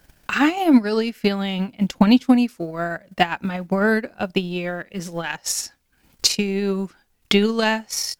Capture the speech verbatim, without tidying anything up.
I am really feeling in twenty twenty-four that my word of the year is less. To do less,